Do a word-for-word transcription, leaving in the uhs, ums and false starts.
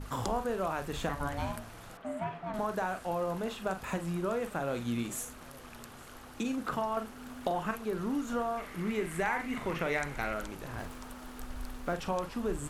خواب راحت شبانه ما در آرامش و پذیرای فراگیری است. این کار آهنگ روز را روی ضربی خوشایند قرار می‌دهد و چارچوب